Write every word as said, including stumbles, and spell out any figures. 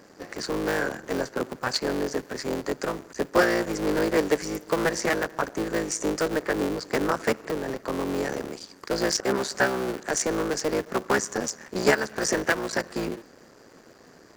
que es una de las preocupaciones del presidente Trump. Se puede disminuir el déficit comercial a partir de distintos mecanismos que no afecten a la economía de México. Entonces hemos estado haciendo una serie de propuestas y ya las presentamos aquí